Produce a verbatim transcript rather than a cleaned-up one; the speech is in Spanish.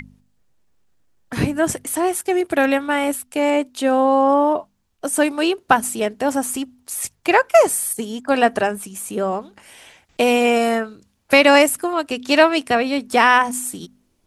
Ay, no sé, ¿sabes qué? Mi problema es que yo soy muy impaciente, o sea, sí, sí, creo que sí con la transición, em, pero es como que quiero mi cabello ya así.